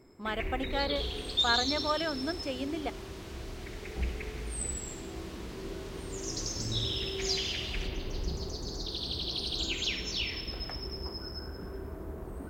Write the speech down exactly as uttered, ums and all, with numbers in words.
മരപ്പണിക്കാര് പറഞ്ഞ പോലെ ഒന്നും ചെയ്യുന്നില്ല.